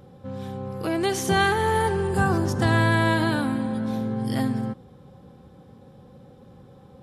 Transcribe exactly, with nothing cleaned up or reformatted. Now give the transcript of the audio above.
When the sun goes down, then